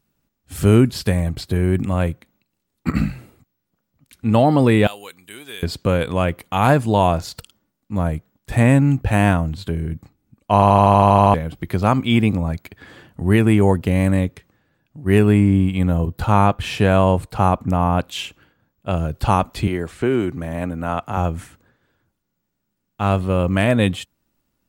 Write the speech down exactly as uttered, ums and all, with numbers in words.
Food stamps, dude. Like, normally I wouldn't do this, but like I've lost like ten pounds, dude. Ah, uh, because I'm eating like really organic, really, you know, top shelf, top notch, uh, top tier food, man. And I, I've, I've uh, managed